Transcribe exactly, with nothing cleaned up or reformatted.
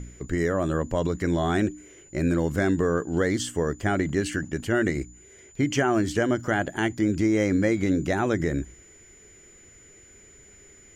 appear on the Republican line in the November race for county district attorney. He challenged Democrat acting D A Megan Galligan